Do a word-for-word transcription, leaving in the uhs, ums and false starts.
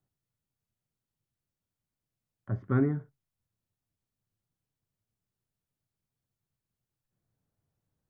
اسبانيا.